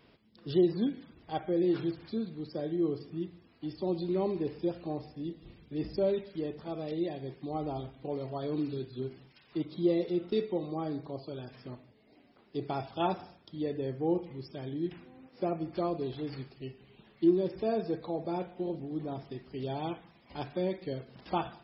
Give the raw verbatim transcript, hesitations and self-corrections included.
Jésus, appelé Justus, vous salue aussi. Ils sont du nombre des circoncis, les seuls qui aient travaillé avec moi dans, pour le royaume de Dieu, et qui aient été pour moi une consolation. Épaphras, qui est des vôtres, vous salue, serviteur de Jésus-Christ. Il ne cesse de combattre pour vous dans ses prières, afin que, par,